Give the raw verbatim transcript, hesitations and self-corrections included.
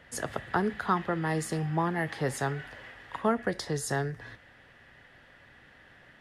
of uncompromising monarchism, corporatism,